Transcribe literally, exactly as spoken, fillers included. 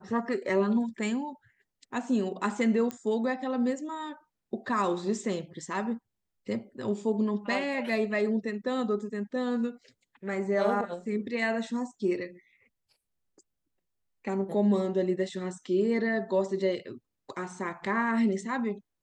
Só que ela não tem o. Assim, o- acender o fogo é aquela mesma. O caos de sempre, sabe? Sempre- o fogo não Ah, pega, tá. aí vai um tentando, outro tentando. Mas ela Aham. sempre é a da churrasqueira. Ficar no comando ali da churrasqueira, gosta de assar carne, sabe?